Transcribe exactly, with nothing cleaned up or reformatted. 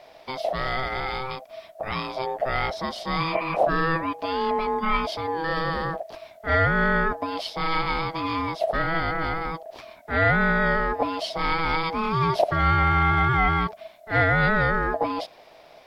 This fate, raising processing for redeeming grace and love. I'll be satisfied. I'll be satisfied. I'll be